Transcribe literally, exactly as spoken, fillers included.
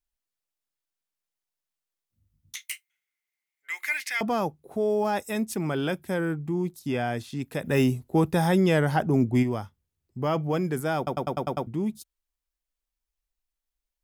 Dokar ta ba kowa ‘yancin mallakar dukiya shi kaɗai ko ta hanyar haɗin gwiwa. Babu wanda za a dukiya.